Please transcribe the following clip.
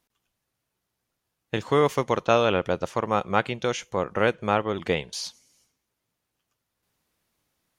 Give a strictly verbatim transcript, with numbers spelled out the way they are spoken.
El juego fue portado a la plataforma Macintosh por Red Marble Games.